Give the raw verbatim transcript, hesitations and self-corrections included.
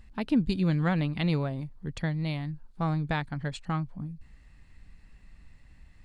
I can beat you in running anyway, returned Nan, falling back on her strong point.